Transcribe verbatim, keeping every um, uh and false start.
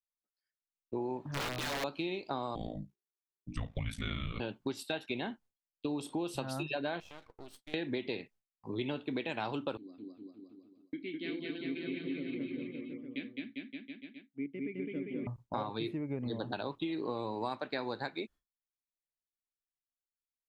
तो क्या हाँ हुआ कि आ, जो पुलिस ने पूछताछ की ना, तो उसको सबसे हाँ ज्यादा शक उसके बेटे विनोद के बेटे राहुल पर हुआ। क्योंकि क्या हुआ बेटे पे क्यों शक हुआ? हाँ वही किसी पे क्यों नहीं मैं हुआ? बता रहा हूँ कि वहां पर क्या हुआ था कि